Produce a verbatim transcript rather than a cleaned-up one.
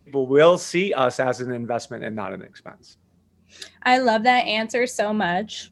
People will see us as an investment and not an expense. I love that answer so much.